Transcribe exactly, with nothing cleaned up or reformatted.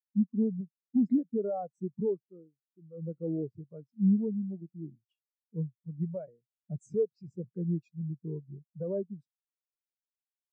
микробов после операции просто накололся пальцы, и его не могут вылечить. Он погибает от сепсиса в конечном итоге. Давайте